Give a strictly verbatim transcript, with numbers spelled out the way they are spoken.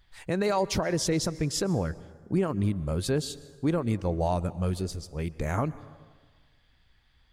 And they all try to say something similar. We don't need Moses. We don't need the law that Moses has laid down.